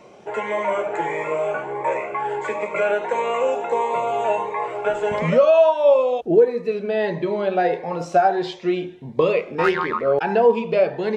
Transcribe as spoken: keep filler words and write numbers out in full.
Yo, what is this man doing like on the side of the street butt naked, bro? I know he Bad Bunny.